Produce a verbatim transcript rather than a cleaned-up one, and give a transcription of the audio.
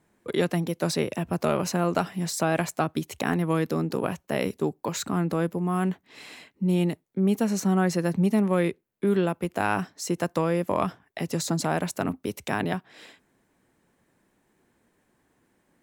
jotenkin tosi epätoivoiselta, jos sairastaa pitkään, niin voi tuntua, että ei tule koskaan toipumaan. Niin mitä sä sanoisit, että miten voi ylläpitää sitä toivoa, että jos on sairastanut pitkään ja